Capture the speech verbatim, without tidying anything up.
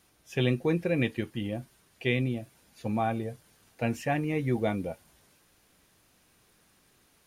Se le encuentra en Etiopía, Kenia, Somalia, Tanzania y Uganda.